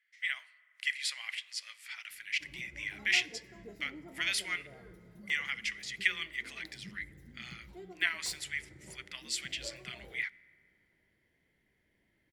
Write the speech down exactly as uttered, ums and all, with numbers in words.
you know, give you some options of how to finish the, the uh, missions. But for this one, you don't have a choice. You kill him, you collect his ring. Uh, now, since we've flipped all the switches and done what we have,